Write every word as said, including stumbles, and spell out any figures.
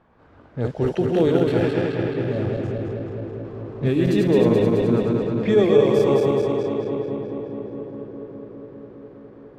네, 굴뚝도 이렇게 네. 네, 이 집은 비어서